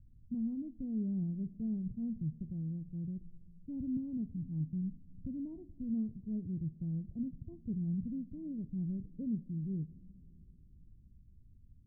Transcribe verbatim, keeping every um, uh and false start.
Mohamed Bouyar was still unconscious, the girl reported. He had a minor concussion, but the medics were not greatly disturbed and expected him to be fully recovered in a few weeks.